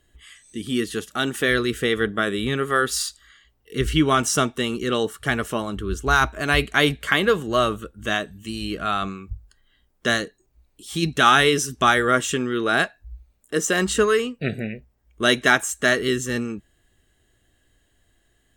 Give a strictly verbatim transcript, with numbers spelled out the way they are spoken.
He is just unfairly favored by the universe. If he wants something, it'll kind of fall into his lap. And I, I kind of love that the um that he dies by Russian roulette, essentially. Mm-hmm. Like that's that is in